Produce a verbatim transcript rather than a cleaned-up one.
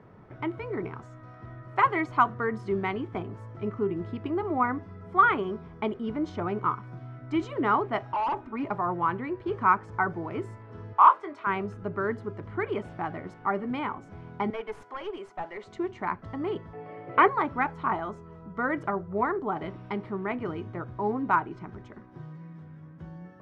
and fingernails. Feathers help birds do many things, including keeping them warm, flying, and even showing off. Did you know that all three of our wandering peacocks are boys? Oftentimes, the birds with the prettiest feathers are the males, and they display these feathers to attract a mate. Unlike reptiles, birds are warm-blooded and can regulate their own body temperature.